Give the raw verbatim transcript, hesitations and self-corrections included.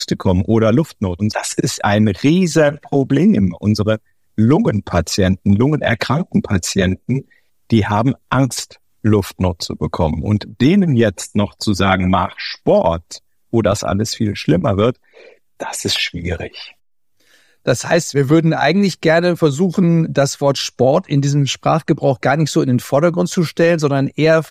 kommen oder Luftnot. Und das ist ein riesen Problem. Unsere Lungenpatienten, lungenerkrankten Patienten, die haben Angst, Luftnot zu bekommen. Und denen jetzt noch zu sagen, mach Sport, wo das alles viel schlimmer wird, das ist schwierig. Das heißt, wir würden eigentlich gerne versuchen, das Wort Sport in diesem Sprachgebrauch gar nicht so in den Vordergrund zu stellen, sondern eher